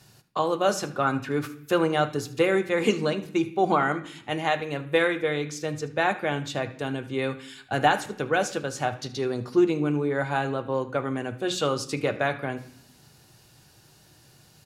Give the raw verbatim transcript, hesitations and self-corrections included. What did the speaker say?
All of us have gone through filling out this very, very lengthy form and having a very, very extensive background check done of you. Uh, that's what the rest of us have to do, including when we are high-level government officials, to get background.